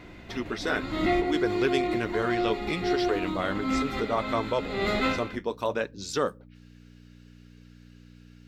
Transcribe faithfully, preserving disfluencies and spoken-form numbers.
two percent. But we've been living in a very low interest rate environment since the dot-com bubble. Some people call that ZIRP.